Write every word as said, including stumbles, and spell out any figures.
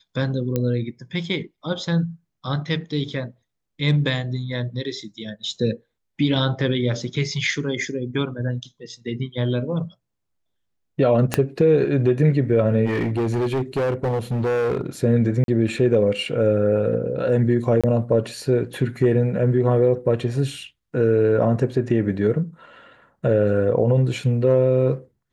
Ben de buralara gittim. Peki abi sen Antep'teyken en beğendiğin yer neresiydi yani işte bir Antep'e gelse kesin şurayı şurayı görmeden gitmesin dediğin yerler var mı? Ya Antep'te dediğim gibi hani gezilecek yer konusunda senin dediğin gibi şey de var. Ee, en büyük hayvanat bahçesi Türkiye'nin en büyük hayvanat bahçesi e, Antep'te diye biliyorum. Ee, onun dışında